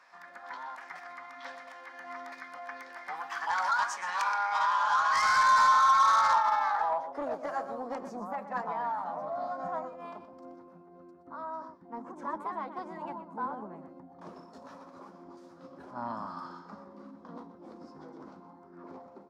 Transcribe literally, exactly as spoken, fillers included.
그리고 이때가 누구게 짐 쌀 거 아니야. 아, 난 그 자체가 알려주는 게 너무 궁금해. 아.